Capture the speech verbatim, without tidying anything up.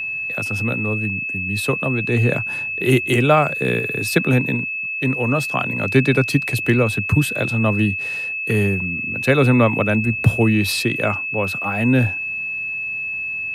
altså simpelthen noget, vi, vi misunder ved det her, eller øh, simpelthen en, en understregning, og det er det, der tit kan spille os et pus, altså når vi, øh, man taler simpelthen om, hvordan vi projicerer vores egne